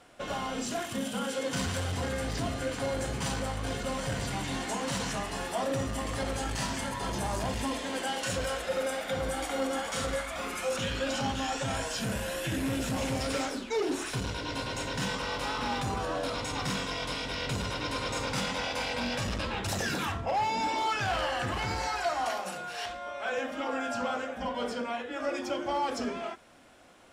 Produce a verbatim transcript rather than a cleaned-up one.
Tonight, be ready to party.